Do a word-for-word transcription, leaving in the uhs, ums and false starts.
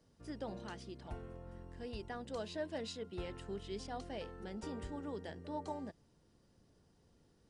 自动化系统，可以当作身份识别、储值消费、门禁出入等多功能。